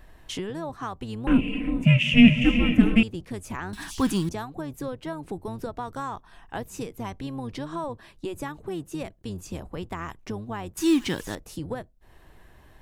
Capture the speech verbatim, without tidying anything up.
十六号闭幕。届时，中共总理李克强不仅将会做政府工作报告，而且在闭幕之后也将会见并且回答中外记者的提问。